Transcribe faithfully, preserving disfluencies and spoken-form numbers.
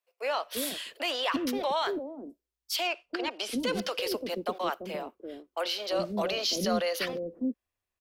고요. 근데 이 아픈 건 책 그냥 미스 때부터 계속 됐던 것 같아요. 어린 시절, 어린 시절의 상